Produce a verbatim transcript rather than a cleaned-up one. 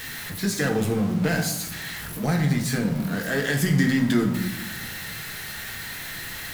This guy was one of the best. Why did he turn? I, I think they didn't do it